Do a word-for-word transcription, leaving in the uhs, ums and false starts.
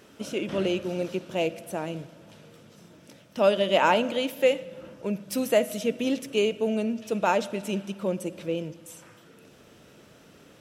Überlegungen geprägt sein. Teurere Eingriffe und zusätzliche Bildgebungen zum Beispiel sind die Konsequenz.